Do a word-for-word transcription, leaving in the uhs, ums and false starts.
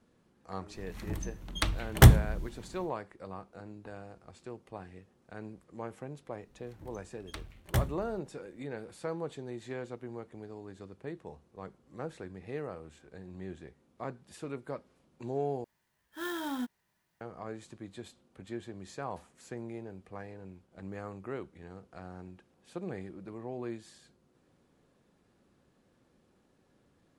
Armchair Theatre, and uh, which I still like a lot, and uh, I still play it, and my friends play it too. Well, they say they do. I've learned, uh, you know, so much in these years. I've been working with all these other people, like mostly my heroes in music. I sort of got more. you know, I used to be just producing myself, singing and playing, and, and my own group, you know, and suddenly there were all these